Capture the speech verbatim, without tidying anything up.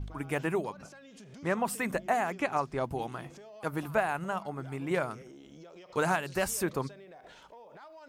garderob. Men jag måste inte äga allt jag har på mig. Jag vill värna om miljön. Och det här är dessutom